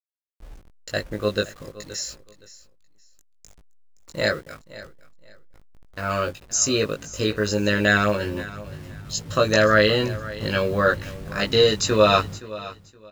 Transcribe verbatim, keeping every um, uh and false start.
Technical difficulties. There we go. There we go. There we go. Now I can see it with the tapers in there now, and just plug that right in, and it'll work. I did it to uh